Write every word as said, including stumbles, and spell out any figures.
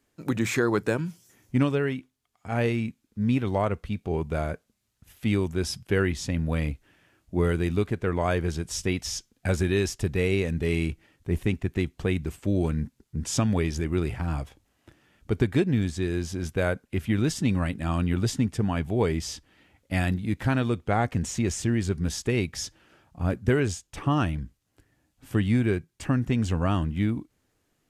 Would you share with them? You know, Larry, I meet a lot of people that feel this very same way, where they look at their life as it states as it is today, and they they think that they've played the fool, and in some ways they really have. But the good news is, is that if you're listening right now and you're listening to my voice and you kind of look back and see a series of mistakes, uh, there is time for you to turn things around. You